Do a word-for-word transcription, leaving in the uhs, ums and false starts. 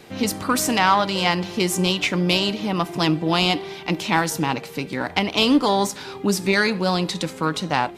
His personality and his nature made him a flamboyant and charismatic figure, and Engels was very willing to defer to that.